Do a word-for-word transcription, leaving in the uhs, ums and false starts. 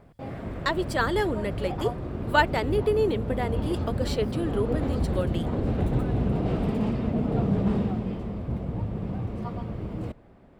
అవి చాలా ఉన్నట్లయితే, వాటన్నిటినీ నింపడానికి ఒక షెడ్యూల్ రూపొందించుకోండి.